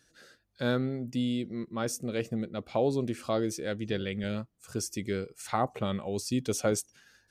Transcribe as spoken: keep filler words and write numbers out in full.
Ähm, die meisten rechnen mit einer Pause und die Frage ist eher, wie der längerfristige Fahrplan aussieht. Das heißt,